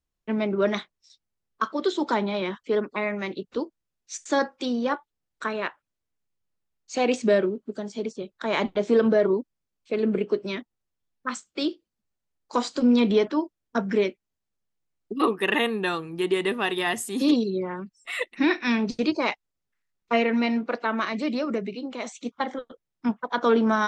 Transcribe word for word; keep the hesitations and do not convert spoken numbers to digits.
Iron Man dua. Nah, aku tuh sukanya ya film Iron Man itu setiap kayak series baru, bukan series ya, kayak ada film baru, film berikutnya, pasti kostumnya dia tuh upgrade. Oh, keren dong. Jadi ada variasi. Iya. Mm-mm. Jadi kayak Iron Man pertama aja dia udah bikin kayak sekitar empat atau lima